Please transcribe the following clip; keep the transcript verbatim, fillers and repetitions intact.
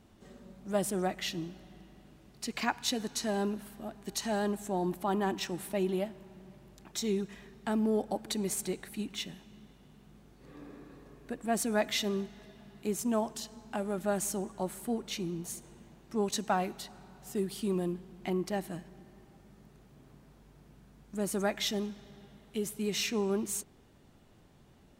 resurrection, to capture the, term, the turn from financial failure to a more optimistic future. But resurrection is not a reversal of fortunes brought about through human endeavor. Resurrection is the assurance